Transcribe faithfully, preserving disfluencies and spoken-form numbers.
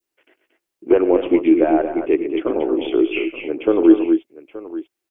Then once we do that, we take internal research, and internal research, and internal research.